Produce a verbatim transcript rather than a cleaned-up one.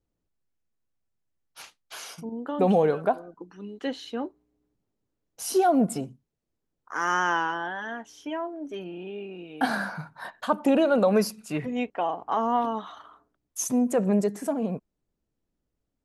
너무 중간고사를 어려운가? 모르고 문제 시험? 시험지. 아, 시험지. 답 들으면 너무 쉽지. 그니까, 아, 진짜 문제 투성이인